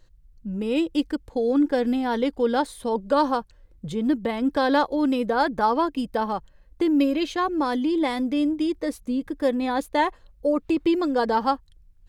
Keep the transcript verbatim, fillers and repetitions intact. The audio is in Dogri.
में इक फोन करने आह्‌ले कोला सोह्ग्गा हा जिन बैंक आह्‌ला होने दा दाह्वा कीता हा ते मेरे शा माली लैन देन दी तसदीक करने आस्तै ओ टी पी मंगा दा हा।